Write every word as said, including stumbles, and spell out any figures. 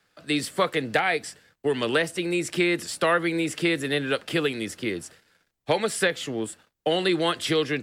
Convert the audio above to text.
these fucking dykes were molesting these kids, starving these kids, and ended up killing these kids. Homosexuals only want children